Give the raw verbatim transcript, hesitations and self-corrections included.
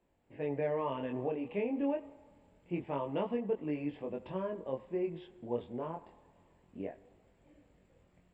thing thereon. And when he came to it, he found nothing but leaves, for the time of figs was not yet.